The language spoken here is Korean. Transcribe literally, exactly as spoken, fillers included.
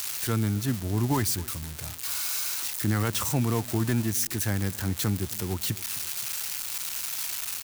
들었는지 모르고 있을 겁니다. 그녀가 처음으로 골든디스크 사인에 당첨됐다고 기...